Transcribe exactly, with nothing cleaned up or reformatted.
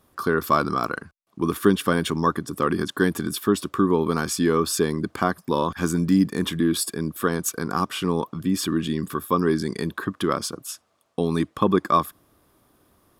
clarify the matter. Well, the French Financial Markets Authority has granted its first approval of an I C O, saying the PACT law has indeed introduced in France an optional visa regime for fundraising in crypto assets. Only public off